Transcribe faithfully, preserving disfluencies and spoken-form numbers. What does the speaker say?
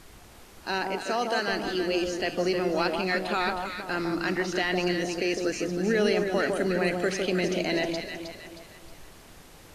Uh, it's all done on e-waste. I believe in walking our talk. Um, understanding in this space was really important for me when I first came into N I T.